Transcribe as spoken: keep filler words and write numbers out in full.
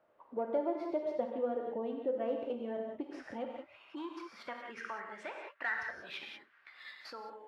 whatever steps that you are going to write in your quick script, each step is called as a transformation. So